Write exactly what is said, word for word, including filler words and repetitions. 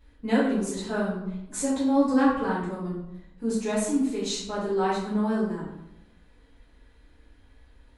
Nobody was at home except an old Lapland woman who was dressing fish by the light of an oil lamp.